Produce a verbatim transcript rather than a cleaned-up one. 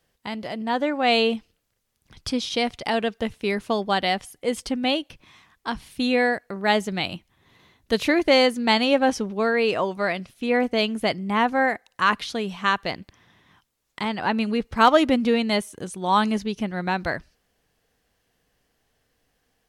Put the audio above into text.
And another way to shift out of the fearful what ifs is to make a fear resume. The truth is, many of us worry over and fear things that never actually happen. And I mean, we've probably been doing this as long as we can remember.